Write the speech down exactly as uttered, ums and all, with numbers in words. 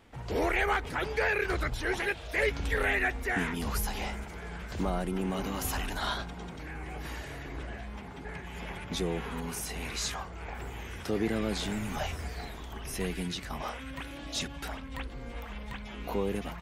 俺は考えるのと注射が大嫌いなんじゃ。耳を塞げ。周りに惑わされるな。情報を整理しろ。扉はじゅうにまい。制限時間はじゅっぷん。超えれば